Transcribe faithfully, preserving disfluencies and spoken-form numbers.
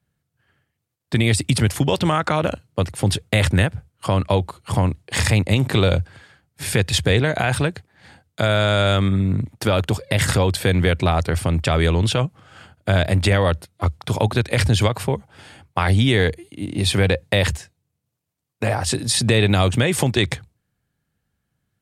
ten eerste iets met voetbal te maken hadden. Want ik vond ze echt nep. Gewoon ook gewoon geen enkele vette speler eigenlijk. Um, terwijl ik toch echt groot fan werd later van Xabi Alonso. Uh, en Gerrard had ik toch ook altijd echt een zwak voor. Maar hier, ze werden echt... Nou ja, ze, ze deden nauwelijks mee, vond ik.